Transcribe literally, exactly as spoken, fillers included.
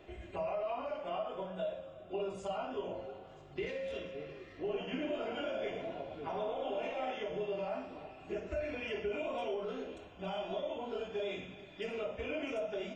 தாராள காது கொண்ட ஒரு சான்றோர் நேற்று ஒரு இருபது நிமிடங்கள் அவரோடு உரையாடிய போதுதான் எத்தனை பெரிய பெருமகளோடு நான் உறவு கொண்டிருக்கிறேன் என்ற பெருமிதத்தை